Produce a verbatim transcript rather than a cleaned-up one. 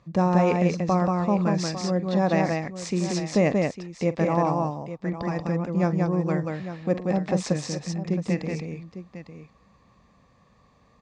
Die as Bar-Comus, Lord Jeddak, sees fit, if at all, replied the young ruler, with emphasis and dignity.